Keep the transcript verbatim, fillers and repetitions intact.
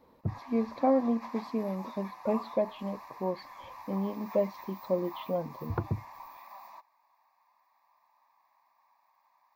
She is currently pursuing a postgraduate course in University College London.